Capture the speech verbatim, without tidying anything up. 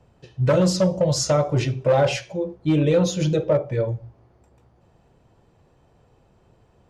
dançam com sacos de plástico e lenços de papel.